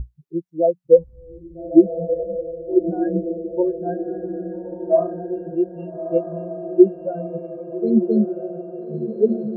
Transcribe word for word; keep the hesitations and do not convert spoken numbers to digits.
It's like the four times, four times, same thing.